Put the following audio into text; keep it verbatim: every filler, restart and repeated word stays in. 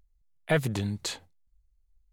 evident,